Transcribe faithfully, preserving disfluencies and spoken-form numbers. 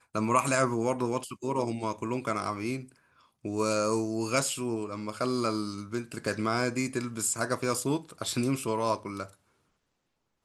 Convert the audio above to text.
لما راح لعب برضه ماتش كورة هم كلهم كانوا عاملين و- وغشوا لما خلى البنت اللي كانت معاه دي تلبس حاجة فيها صوت عشان يمشوا وراها كلها.